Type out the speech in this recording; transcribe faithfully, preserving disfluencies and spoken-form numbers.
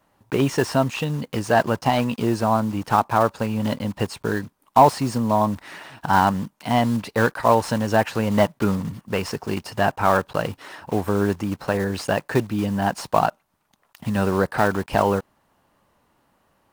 base assumption is that Letang is on the top power play unit in Pittsburgh all season long, um, and Erik Karlsson is actually a net boon, basically, to that power play over the players that could be in that spot. You know, the Rickard Rakell or